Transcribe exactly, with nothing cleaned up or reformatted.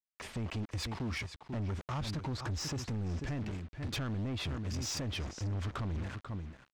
thinking is crucial, and with obstacles consistently impending, determination is essential in overcoming them.